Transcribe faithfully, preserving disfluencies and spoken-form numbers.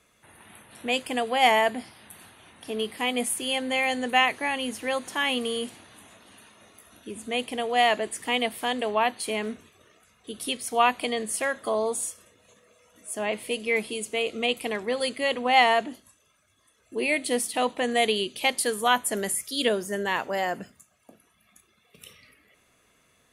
making a web. Can you kind of see him there in the background? He's real tiny. He's making a web. It's kind of fun to watch him. He keeps walking in circles. So I figure he's making a really good web. We're just hoping that he catches lots of mosquitoes in that web.